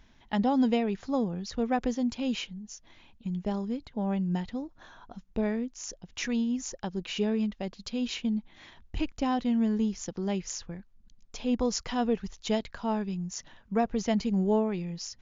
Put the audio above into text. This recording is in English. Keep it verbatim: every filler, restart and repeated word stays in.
and on the very floors were representations, in velvet or in metal, of birds, of trees, of luxuriant vegetation, picked out in reliefs of lace work; tables covered with jet carvings, representing warriors,